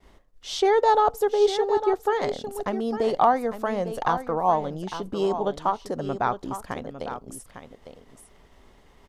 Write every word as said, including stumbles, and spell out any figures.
share that observation share that with your observation friends. With I your mean, friends. they are your I friends mean, after all, and you should be able to talk to them about these kind of things.